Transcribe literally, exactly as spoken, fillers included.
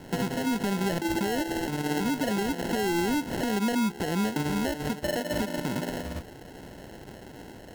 nous allons créer sur le même thème neuf pattes.